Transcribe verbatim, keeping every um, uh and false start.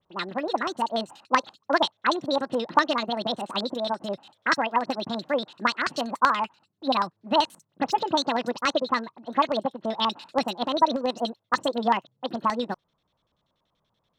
Now, for me, the mindset is, like, look, at, I need to be able to function on a daily basis. I need to be able to operate relatively pain-free. My options are, you know, this, prescription painkillers, which I could become incredibly addicted to. And listen, if anybody who lives in upstate New York, they can tell you the